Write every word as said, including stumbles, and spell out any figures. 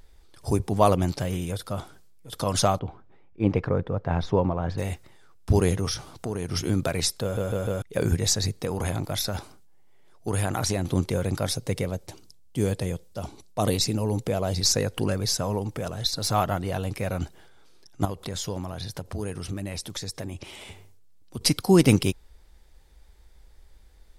huippuvalmentajia, jotka, jotka on saatu integroitua tähän suomalaiseen purjehdus, purjehdusympäristöön ja yhdessä sitten urhean kanssa, urhean asiantuntijoiden kanssa tekevät työtä, jotta Pariisin olympialaisissa ja tulevissa olympialaisissa saadaan jälleen kerran nauttia suomalaisesta purjehdusmenestyksestä. Niin, mutta sitten kuitenkin